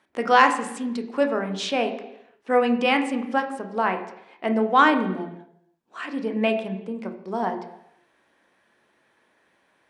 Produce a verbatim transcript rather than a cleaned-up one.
The glasses seemed to quiver and shake, throwing dancing flecks of light, and the wine in them, why did it make him think of blood?